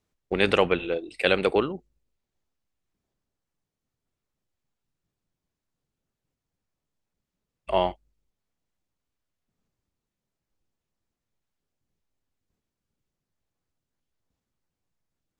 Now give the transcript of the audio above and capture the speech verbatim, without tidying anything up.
ونضرب ال- الكلام ده كله. اه.